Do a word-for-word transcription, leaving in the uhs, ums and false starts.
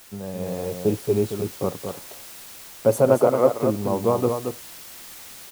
آه، فلفل اسود برضه. بس انا جربت الموضوع ده